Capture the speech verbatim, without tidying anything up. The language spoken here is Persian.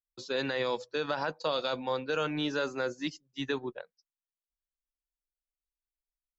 توسعه نیافته و حتی عقب مانده را نیز از نزدیک دیده بودند.